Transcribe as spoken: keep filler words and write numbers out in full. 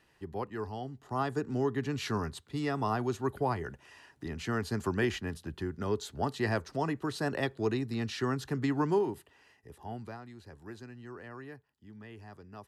You bought your home? Private mortgage insurance, P M I, was required. The Insurance Information Institute notes once you have twenty percent equity, the insurance can be removed. If home values have risen in your area, you may have enough